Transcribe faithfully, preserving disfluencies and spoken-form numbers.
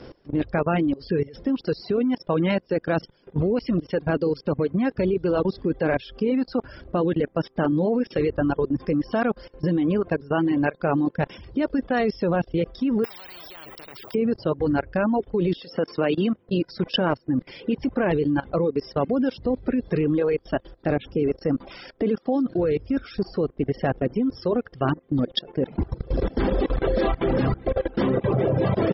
Меркаванне ў сувязі з тым, што сёння спаўняецца якраз восемьдесят гадоў з таго дня, калі беларускую Тарашкевіцу паводле пастановы Савета народных камісараў замяніла так званая наркамаўка. Я пытаюся вас, які вы варыянт Тарашкевіцу або наркамаўку лічыцца сваім і сучасным, і ці правільна робіць Свабода, што прытрымліваецца Тарашкевіцы. Телефон у эфир шестьсот пятьдесят один сорок два ноль четыре.